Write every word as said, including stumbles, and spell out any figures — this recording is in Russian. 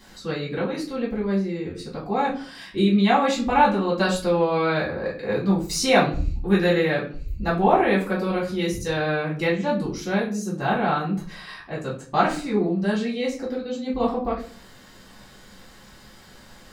свои игровые стулья привози, все такое. И меня очень порадовало то, что ну, всем выдали наборы, в которых есть гель для душа, дезодорант, этот парфюм даже есть, который даже неплохо пахнет.